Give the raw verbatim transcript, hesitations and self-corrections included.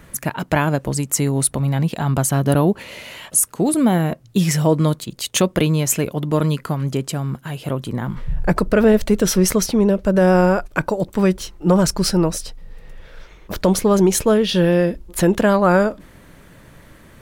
a práve pozíciu spomínaných ambasádorov. Skúsme ich zhodnotiť, čo priniesli odborníkom, deťom a ich rodinám. Ako prvé v tejto súvislosti mi napadá ako odpoveď nová skúsenosť. V tom slova zmysle, že centrála